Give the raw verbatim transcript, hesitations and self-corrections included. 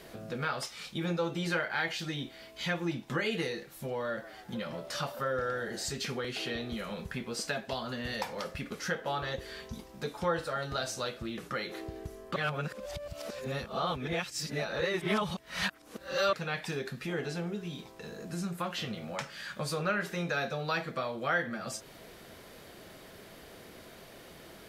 the mouse, even though these are actually heavily braided for, you know, tougher situation, you know, people step on it or people trip on it, the cords are less likely to break. Connect to the computer, it doesn't really uh, doesn't function anymore. Also, another thing that I don't like about wired mouse